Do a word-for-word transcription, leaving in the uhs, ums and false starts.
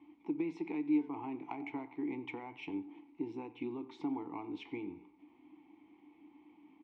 The basic idea behind eye tracker interaction is that you look somewhere on the screen.